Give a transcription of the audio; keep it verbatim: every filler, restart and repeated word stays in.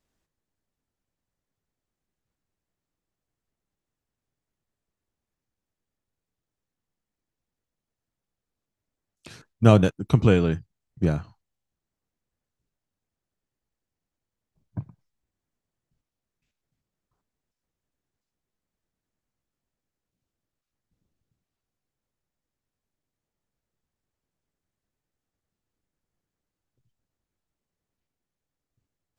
No, no, completely. Yeah.